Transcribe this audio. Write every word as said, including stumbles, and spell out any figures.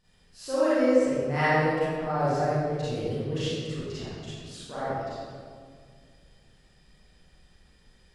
So it is a mad enterprise I undertake in wishing to attempt to describe it.